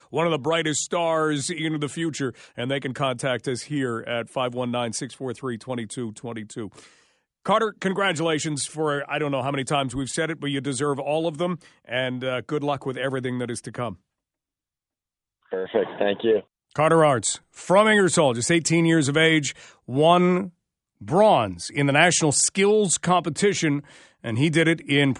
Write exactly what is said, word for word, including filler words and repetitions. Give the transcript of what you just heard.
one of the brightest stars into the future, and they can contact us here at five one nine, six four three, two two two two. Carter, congratulations for, I don't know how many times we've said it, but you deserve all of them, and uh, good luck with everything that is to come. Perfect. Thank you. Carter Arts from Ingersoll, just eighteen years of age, won bronze in the national skills competition, and he did it in